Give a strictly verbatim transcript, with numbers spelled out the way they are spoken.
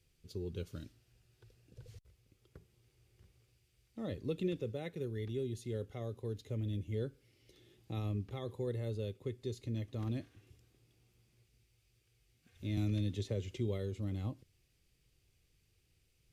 It's a little different. All right, looking at the back of the radio, you see our power cords coming in here. Um, power cord has a quick disconnect on it, and then it just has your two wires run out.